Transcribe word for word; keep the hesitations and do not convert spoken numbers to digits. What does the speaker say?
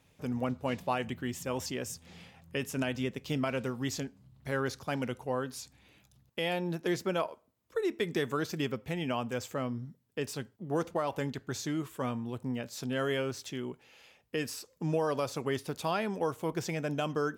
than one point five degrees Celsius. It's an idea that came out of the recent Paris Climate Accords. And there's been a pretty big diversity of opinion on this, from it's a worthwhile thing to pursue from looking at scenarios to it's more or less a waste of time, or focusing on the number